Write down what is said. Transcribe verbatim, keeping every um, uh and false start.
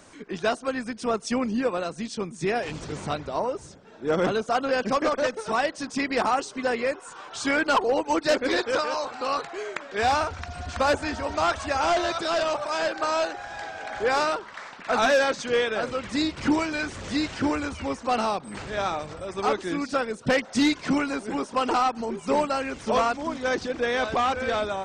Ich lasse mal die Situation hier, weil das sieht schon sehr interessant aus. Ja, alles andere, da kommt noch der zweite T B H-Spieler jetzt. Schön nach oben und der dritte auch noch. Ja, ich weiß nicht, und macht hier alle drei auf einmal. Ja. Also, alter Schwede. Also die Coolness, die Coolness muss man haben. Ja, also wirklich. Absoluter Respekt, die Coolness muss man haben, um so lange zu warten. Und gleich hinterher Partyalarm.